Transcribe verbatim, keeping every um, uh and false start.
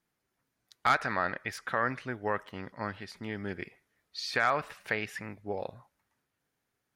Ataman is currently working on his new movie, "South Facing Wall".